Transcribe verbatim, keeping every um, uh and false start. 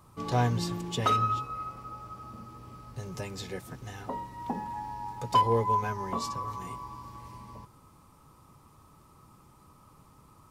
Times have changed, and things are different now, but the horrible memories still remain.